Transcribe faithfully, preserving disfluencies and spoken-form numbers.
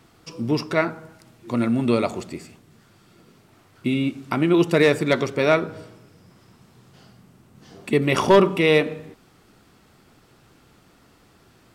busca con el mundo de la justicia. Y a mí me gustaría decirle a Cospedal que mejor que